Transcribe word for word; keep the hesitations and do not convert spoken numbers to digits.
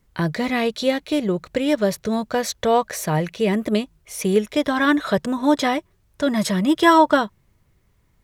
अगर आइकिया के लोकप्रिय वस्तुओं का स्टॉक साल के अंत में सेल के दौरान खत्म हो जाए तो न जाने क्या होगा।